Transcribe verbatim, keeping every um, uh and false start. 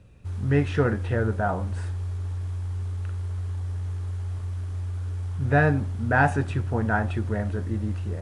make sure to tear the balance. Then mass at two point nine two grams of E D T A.